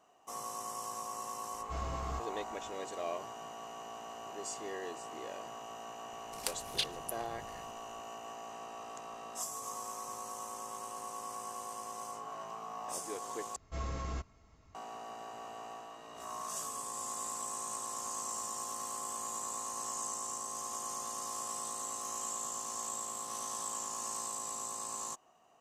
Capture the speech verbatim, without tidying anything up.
Doesn't make much noise at all. This here is the uh, adjustment in the back. I'll do a quick.